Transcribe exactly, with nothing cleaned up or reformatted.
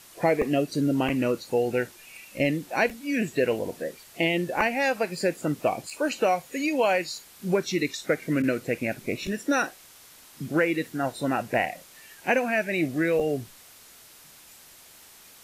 private notes in the My Notes folder, and I've used it a little bit. And I have, like I said, some thoughts. First off, the U I is what you'd expect from a note-taking application. It's not great, it's also not bad. I don't have any real